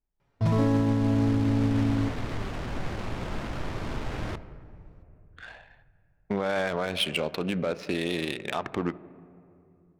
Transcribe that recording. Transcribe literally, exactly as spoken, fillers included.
Ouais, ouais, j'ai déjà entendu, bah, c'est un peu le